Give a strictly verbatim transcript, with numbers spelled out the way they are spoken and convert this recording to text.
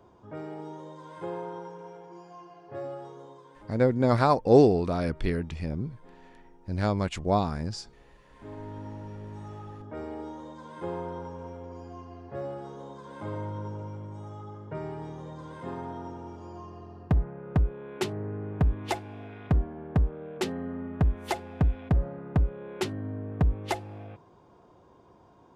I don't know how old I appeared to him, and how much wise.